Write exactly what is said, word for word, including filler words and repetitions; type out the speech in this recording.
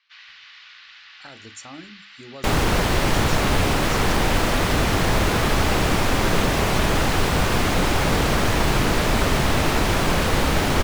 At the time, he was